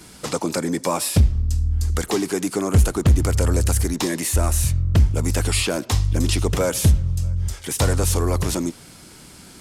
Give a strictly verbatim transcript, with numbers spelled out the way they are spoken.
Vado a contare i miei passi, per quelli che dicono resta coi piedi per terra, le tasche ripiene di sassi. La vita che ho scelto, gli amici che ho perso, restare da solo la cosa mi...